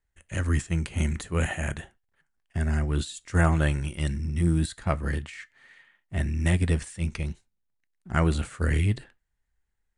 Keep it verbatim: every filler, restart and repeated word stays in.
everything came to a head, and I was drowning in news coverage and negative thinking. I was afraid.